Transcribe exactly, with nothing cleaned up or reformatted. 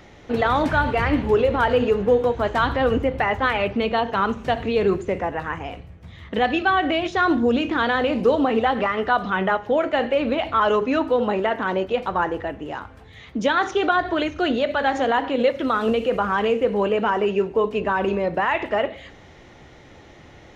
महिलाओं का गैंग भोले भाले युवकों को फंसाकर उनसे पैसा ऐंठने का काम सक्रिय रूप से कर रहा है। रविवार देर शाम भूली थाना ने दो महिला गैंग का भांडाफोड़ करते हुए आरोपियों को महिला थाने के हवाले कर दिया। जांच के बाद पुलिस को यह पता चला कि लिफ्ट मांगने के बहाने से भोले भाले युवकों की गाड़ी में बैठकर